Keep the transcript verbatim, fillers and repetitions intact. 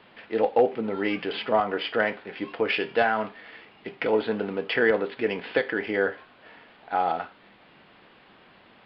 It'll open the reed to stronger strength. If you push it down, it goes into the material that's getting thicker here. Uh,